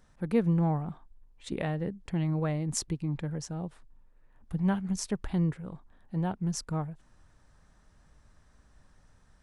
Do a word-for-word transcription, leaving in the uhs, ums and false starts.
Forgive Nora," she added, turning away and speaking to herself, "but not Mister Pendrell, and not Miss Garth."